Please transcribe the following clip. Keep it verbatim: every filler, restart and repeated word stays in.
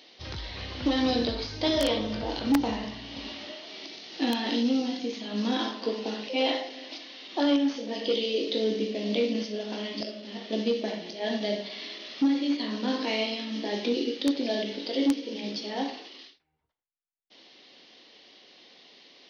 Dan untuk style yang keempat, uh, ini masih sama, aku pakai uh, yang sebelah kiri itu lebih pendek dan sebelah kanan itu lebih panjang, dan masih sama kayak yang tadi, itu tinggal diputerin di sini aja.